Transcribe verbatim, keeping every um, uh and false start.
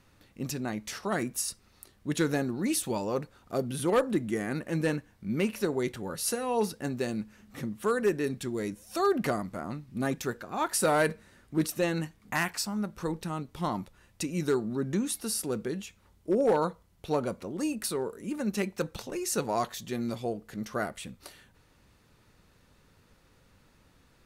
into nitrites, which are then reswallowed, absorbed again, and then make their way to our cells, and then converted into a third compound, nitric oxide, which then acts on the proton pump to either reduce the slippage, or plug up the leaks, or even take the place of oxygen in the whole contraption.